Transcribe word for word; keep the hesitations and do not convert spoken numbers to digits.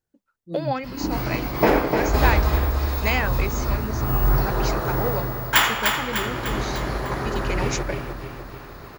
um hum. ônibus só pra ir pra cidade, né? Esse ônibus na pista tá boa, cinquenta minutos, rapidinho, que ele é um expresso.